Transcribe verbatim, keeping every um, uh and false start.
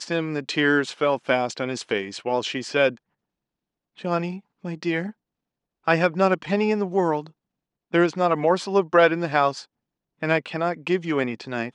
him, the tears fell fast on his face, while she said, "Johnny, my dear, I have not a penny in the world. There is not a morsel of bread in the house, and I cannot give you any tonight.